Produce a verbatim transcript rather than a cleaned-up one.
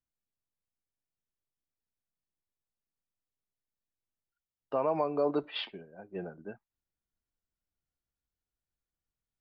Dana mangalda pişmiyor ya genelde.